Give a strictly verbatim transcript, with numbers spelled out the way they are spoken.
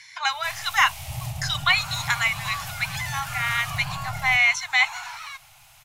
แล้วเว้ยคือแบบคือไม่มีอะไรเลยคือไปกินข้าวกันไปกินกาแฟใช่ไหม